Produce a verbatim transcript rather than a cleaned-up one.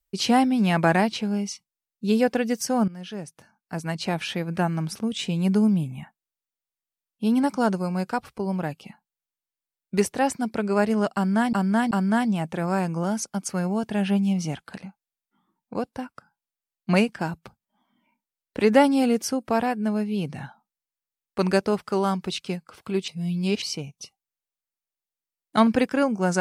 Плечами, не оборачиваясь, ее традиционный жест, означавший в данном случае недоумение. Я не накладываю мейкап в полумраке. Бесстрастно проговорила она, она, она, не отрывая глаз от своего отражения в зеркале. Вот так. Мейкап. Придание лицу парадного вида. Подготовка лампочки к включению в сеть. Он прикрыл глаза